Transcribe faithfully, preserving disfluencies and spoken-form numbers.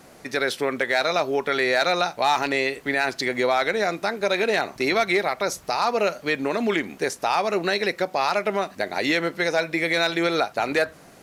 ඉතින් රෙස්ටුරන්ට් එක ඇරලා හෝටලේ ඇරලා වාහනේ ෆිනෑන්ස් ටික ගෙවාගෙන යන්තම් කරගෙන යනවා. ඒ වගේ රට ස්ථාවර වෙන්න ඕන මුලින්ම. ඒ ස්ථාවර උනායි කියලා එකපාරටම දැන් I M F එක සල්ලි ටික ගෙනල්ලි ඉවරලා ඡන්දයක්